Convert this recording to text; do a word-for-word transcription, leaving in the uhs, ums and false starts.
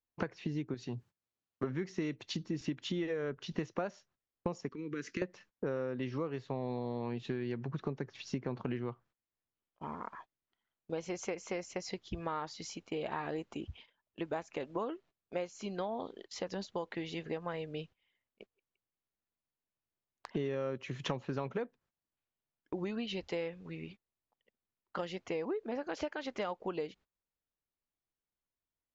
Impact physique aussi. Vu que c'est petit, c'est petit, euh, petit espace, je pense que c'est comme au basket. Euh, les joueurs, ils sont, ils se, il y a beaucoup de contact physique entre les joueurs. Ah. Mais c'est, c'est, c'est, c'est ce qui m'a suscité à arrêter le basketball. Mais sinon, c'est un sport que j'ai vraiment aimé. Et euh, tu, tu en faisais en club? Oui, oui, j'étais, oui, oui. Quand j'étais, oui, mais c'est quand, c'est quand j'étais en collège.